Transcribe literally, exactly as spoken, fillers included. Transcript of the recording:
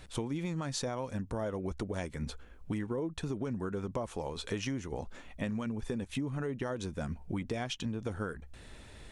So leaving my saddle and bridle with the wagons, we rode to the windward of the buffaloes, as usual, and when within a few hundred yards of them, we dashed into the herd.